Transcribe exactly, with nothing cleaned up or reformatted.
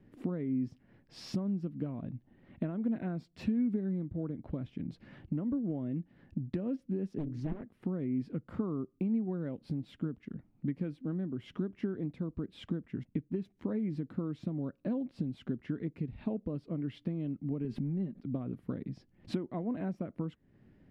phrase, sons of God. And I'm going to ask two very important questions. Number one, does this exact phrase occur anywhere else in Scripture? Because remember, Scripture interprets Scripture. If this phrase occurs somewhere else in Scripture, it could help us understand what is meant by the phrase. So I want to ask that first.